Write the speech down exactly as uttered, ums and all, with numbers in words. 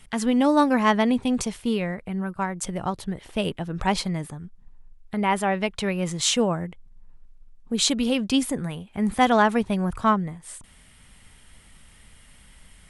as we no longer have anything to fear in regard to the ultimate fate of Impressionism, and as our victory is assured, we should behave decently and settle everything with calmness.